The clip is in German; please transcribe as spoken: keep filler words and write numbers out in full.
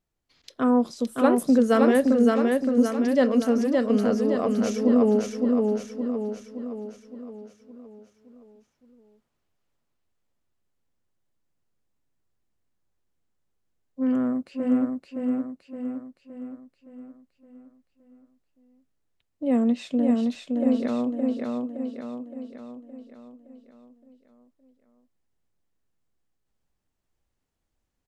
auch so Pflanzen gesammelt und gesammelt und mussten die dann untersuchen, also auf dem Schulhof. Schulhof, Schulhof, Schulhof, Schulhof. Ja, okay, okay, okay, okay, okay, okay. Ja, nicht schlecht. Ja, nicht schlecht. Bin ich auch, bin ich auch, bin ich auch, bin ich auch, bin ich auch, bin ich auch, bin ich auch.